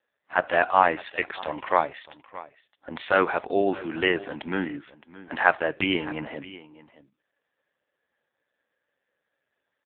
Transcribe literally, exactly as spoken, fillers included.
had their eyes fixed on Christ, and so have all who live and move and have their being in him.